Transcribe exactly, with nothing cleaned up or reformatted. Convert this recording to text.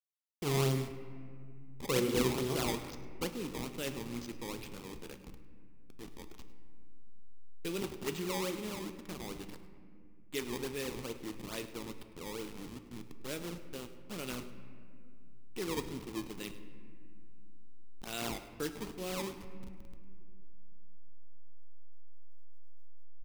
Takový bohaté je municipalačné tedy. It was originally, you know, it's kind of like get rid of it, like your life, don't want to throw it, and forever, so, I don't know. Get rid of some people think. Uh, purchase-wise,